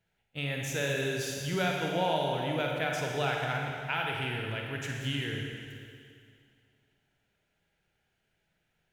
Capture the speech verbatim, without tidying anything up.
and says, you have The Wall or you have Castle Black, I'm out of here, like Richard Gere.